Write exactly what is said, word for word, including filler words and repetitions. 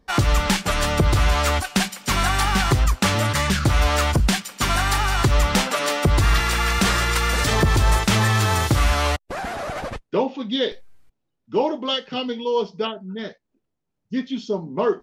Don't forget, go to black comic lords dot net. Get you some merch.